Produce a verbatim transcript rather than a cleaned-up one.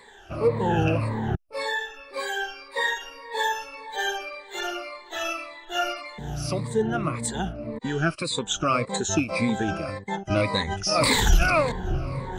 Uh-oh. Something the matter? You have to subscribe to C G Vega. No thanks. Oh, no!